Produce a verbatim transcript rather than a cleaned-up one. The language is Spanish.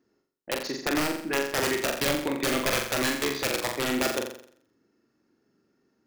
El sistema de estabilización funcionó correctamente y se recogieron datos